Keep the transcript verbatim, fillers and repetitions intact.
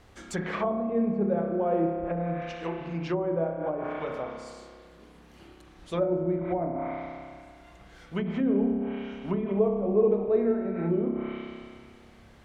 to come into that life and enjoy that life with us. So that was week one. Week two, we looked a little bit later in Luke